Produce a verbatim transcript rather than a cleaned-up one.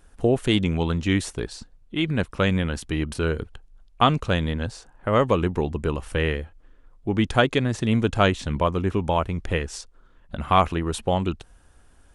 Poor feeding will induce this, even if cleanliness be observed. Uncleanliness, however liberal the bill of fare, will be taken as an invitation by the little biting pests and heartily responded to.